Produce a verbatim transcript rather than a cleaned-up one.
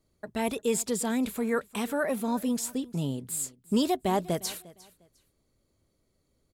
Our bed is designed for your ever-evolving sleep needs. Need a bed that's